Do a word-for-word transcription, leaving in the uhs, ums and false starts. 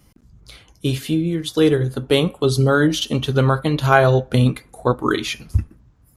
A few years later the bank was merged into the Mercantile Bank Corporation.